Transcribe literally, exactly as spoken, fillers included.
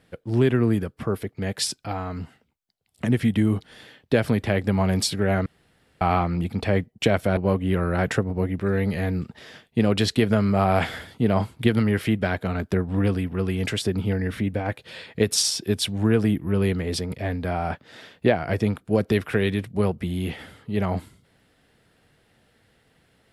literally the perfect mix. Um, and if you do, definitely tag them on Instagram. Um, you can tag Jeff at Bogey or at Triple Bogey Brewing, and, you know, just give them, uh, you know, give them your feedback on it. They're really, really interested in hearing your feedback. It's, it's really, really amazing. And, uh, yeah, I think what they've created will be, you know,